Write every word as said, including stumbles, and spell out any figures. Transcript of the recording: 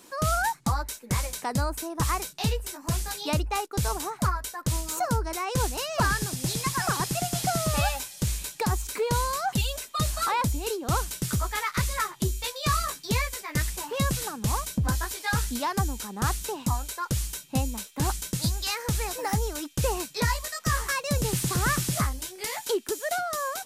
大きくなる可能性はある。エリチの本当にやりたいことは全くしょうがないよね。ファンのみんなが待ってるニコ。合宿よピンクポッポ。早くエリよ。ここからアクラ行ってみよう。ユーズじゃなくてユーズなの？私じゃ嫌なのかなって。ほんと変な人。人間外れ。何を言って。ライブとかあるんですか？ランニング行くぞろ。